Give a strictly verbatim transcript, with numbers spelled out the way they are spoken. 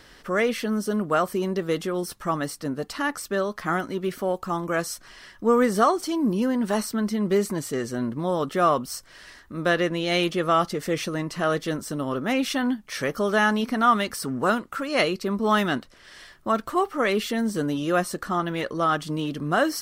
Corporations and wealthy individuals promised in the tax bill currently before Congress will result in new investment in businesses and more jobs. But in the age of artificial intelligence and automation, trickle-down economics won't create employment. What corporations and the U S economy at large need most